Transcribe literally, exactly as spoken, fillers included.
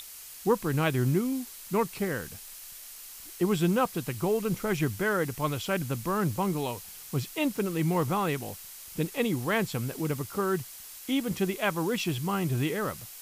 Werper neither knew nor cared. It was enough that the golden treasure buried upon the site of the burned bungalow was infinitely more valuable than any ransom that would have occurred even to the avaricious mind of the Arab.